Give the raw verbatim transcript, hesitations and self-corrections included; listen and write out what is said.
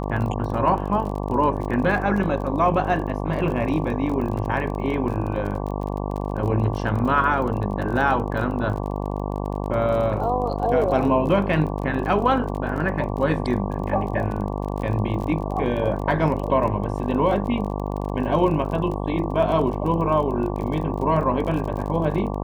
كان بصراحة خرافي. كان بقى قبل ما يطلعوا بقى الاسماء الغريبة دي والمش عارف ايه وال والمتشمعة والمدلعة والكلام ده. ف... اه ف- ايوه فالموضوع كان كان الاول بأمانة كان كويس جدا، يعني كان كان بيديك آه، حاجة محترمة. بس دلوقتي من اول ما خدوا الصيت بقى والشهرة والكمية الفروع الرهيبة اللي فتحوها دي